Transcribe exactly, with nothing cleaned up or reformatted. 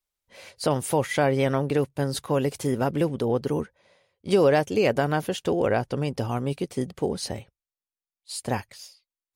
som forsar genom gruppens kollektiva blodådror, gör att ledarna förstår att de inte har mycket tid på sig. Strax